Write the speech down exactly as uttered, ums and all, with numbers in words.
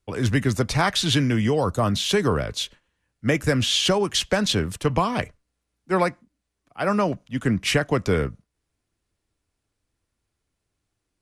is because the taxes in New York on cigarettes make them so expensive to buy. They're like, I don't know, you can check what the